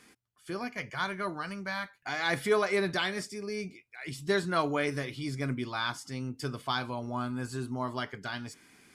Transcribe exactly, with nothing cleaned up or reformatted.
feel like I gotta go running back. I, I feel like in a dynasty league, there's no way that he's going to be lasting to the five oh one. This is more of like a dynasty